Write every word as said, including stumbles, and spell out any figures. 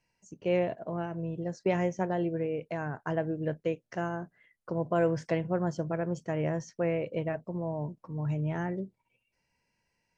Así que o a mí los viajes a la, libre, a, a la biblioteca como para buscar información para mis tareas fue, era como, como genial.